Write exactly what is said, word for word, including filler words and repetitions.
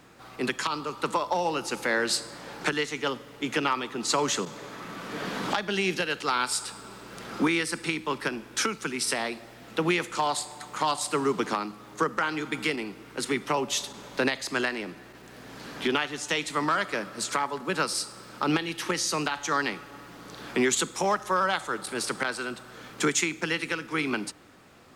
in the conduct of all its affairs, political, economic and social. I believe that at last, we as a people can truthfully say that we have crossed, crossed the Rubicon for a brand new beginning as we approached the next millennium. The United States of America has travelled with us on many twists on that journey. And your support for our efforts, Mister President, to achieve political agreement